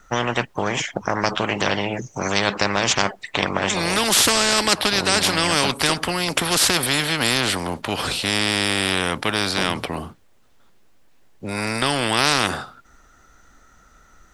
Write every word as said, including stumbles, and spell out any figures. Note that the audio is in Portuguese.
Um ano depois, a maturidade veio até mais rápido, que é mais Não só é a maturidade, não, é o tempo em que você vive mesmo, porque, por exemplo, não há